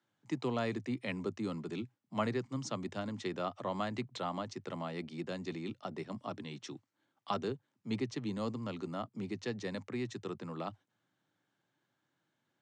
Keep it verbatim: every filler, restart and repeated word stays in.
ആയിരത്തി തൊള്ളായിരത്തി എൺപത്തി ഒൻപതിൽ മണിരത്നം സംവിധാനം ചെയ്ത റൊമാന്റിക് ഡ്രാമ ചിത്രമായ ഗീതാഞ്ജലിയിൽ അദ്ദേഹം അഭിനയിച്ചു. അത് മികച്ച വിനോദം നൽകുന്ന മികച്ച ജനപ്രിയ ചിത്രത്തിനുള്ള